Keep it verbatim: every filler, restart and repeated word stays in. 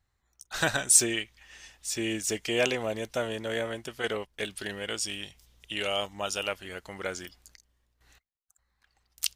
Sí, sí, sé que Alemania también, obviamente, pero el primero sí iba más a la fija con Brasil.